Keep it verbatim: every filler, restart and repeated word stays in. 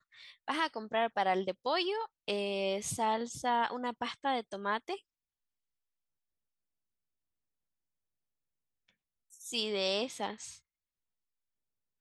Vas a comprar para el de pollo eh, salsa, una pasta de tomate. Sí, de esas.